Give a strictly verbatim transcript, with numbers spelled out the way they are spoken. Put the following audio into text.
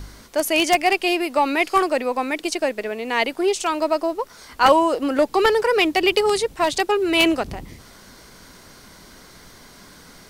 तो सही जगह कहीं भी गवर्नमेंट कौन कर गवर्नमेंट किसी करें नारी को ही स्ट्रंग होगा हम आउ लोक मान मेंटालिटी हूँ फास्ट ऑफ ऑल मेन कथा